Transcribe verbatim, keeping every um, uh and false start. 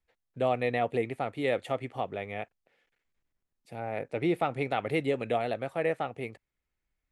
ดอนในแนวเพลงที่ฟังพี่แบบชอบฮิปฮอปอะไรเงี้ยใช่แต่พี่ฟังเพลงต่างประเทศเยอะเหมือนดอนแหละไม่ค่อยได้ฟังเพลง